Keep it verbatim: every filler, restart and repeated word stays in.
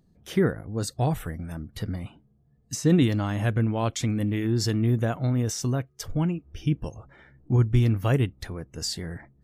Kira was offering them to me. Cindy and I had been watching the news and knew that only a select twenty people would be invited to it this year.